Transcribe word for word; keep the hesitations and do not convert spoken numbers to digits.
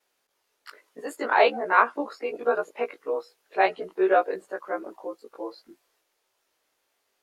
Es ist dem eigenen Nachwuchs gegenüber respektlos, Kleinkindbilder auf Instagram und Co. zu posten.